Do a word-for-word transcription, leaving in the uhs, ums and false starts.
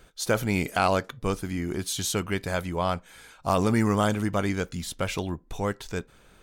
Stephanie, Alec, both of you, it's just so great to have you on. Uh, let me remind everybody that the special report that